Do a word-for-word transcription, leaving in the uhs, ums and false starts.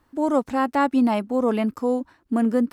बर'फ्रा दाबिनाय बर'लेण्डखौ मोनगोन